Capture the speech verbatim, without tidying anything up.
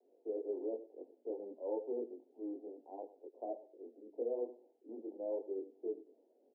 There's a risk of spilling over and squeezing out the cuts or details. You need to know that it should